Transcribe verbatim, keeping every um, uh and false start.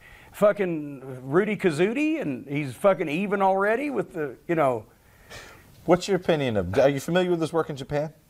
fucking Rudy Kazootie, and he's fucking even already with the, you know. What's your opinion of, are you familiar with his work in Japan?